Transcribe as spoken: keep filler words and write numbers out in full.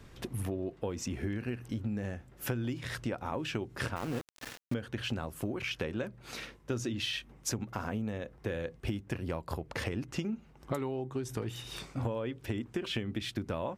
wo unsere HörerInnen vielleicht ja auch schon kennen, möchte ich schnell vorstellen. Das ist zum einen der Peter Jakob Kelting. Hallo, grüßt euch. Hoi Peter, schön bist du da.